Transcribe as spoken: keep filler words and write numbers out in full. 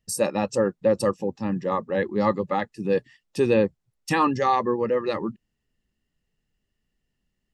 that that's our that's our full-time job, right? We all go back to the to the town job or whatever that we're